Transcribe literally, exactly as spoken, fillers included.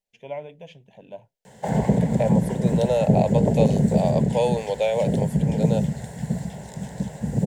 المشكلة عندك ده عشان تحلها. يعني المفروض ان انا ابطل اقاوم واضيع وقت، المفروض ان انا